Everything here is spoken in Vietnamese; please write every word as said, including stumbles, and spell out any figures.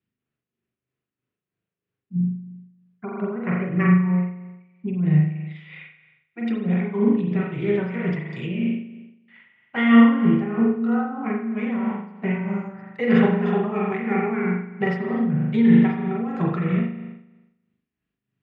Ừm, không, tao mới tập được năm thôi, nhưng mà nói chung là ăn uống thì tao nghĩ là tao khá là chặt chẽ. Tao á thì tao hông có nấu ăn mấy đâu, tao, ơ ý là không phải tao không nấu ăn mấy, tao nấu ăn đa số nhưng mà ý là tao không nấu quá cầu kỳ á.